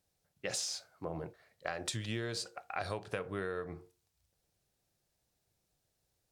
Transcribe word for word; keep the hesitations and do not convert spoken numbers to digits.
yes moment. Yeah, in two years, I hope that we're